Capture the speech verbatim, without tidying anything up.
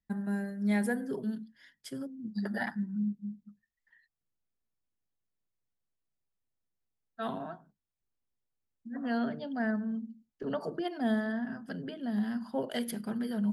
làm ờ, nhà dân dụng chứ không phải là dạng đó. Nó nhớ nhưng mà tụi nó cũng biết là vẫn biết là khôi Ê, trẻ con bây giờ nó